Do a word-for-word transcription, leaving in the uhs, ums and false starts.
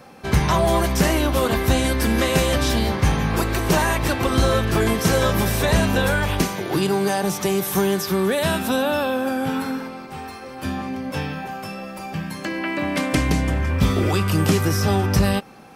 I wanna tell you what I failed to mention. We could fly a couple of birds of a feather. We don't gotta stay friends forever. We can give this whole town